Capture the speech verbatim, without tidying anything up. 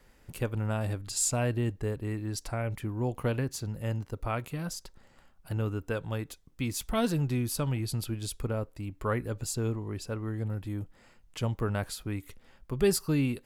Kevin and I have decided that it is time to roll credits and end the podcast. I know that that might be surprising to some of you since we just put out the Bright episode where we said we were going to do Jumper next week. But basically,